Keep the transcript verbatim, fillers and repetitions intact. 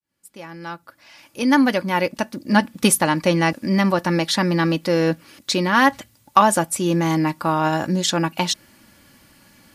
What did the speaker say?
Én nem vagyok nyári, tehát nagy tisztelem tényleg, nem voltam még semmin, amit ő csinált. Az a címe ennek a műsornak, es...